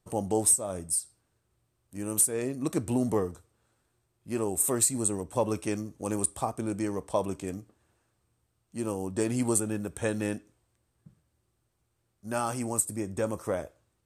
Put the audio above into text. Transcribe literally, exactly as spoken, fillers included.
on both sides. You know what I'm saying? Look at Bloomberg. You know, first he was a Republican when it was popular to be a Republican. You know, then he was an independent. Now he wants to be a Democrat.